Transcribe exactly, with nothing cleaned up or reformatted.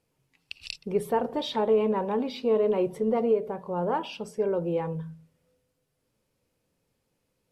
Gizarte sareen analisiaren aitzindarietakoa da soziologian.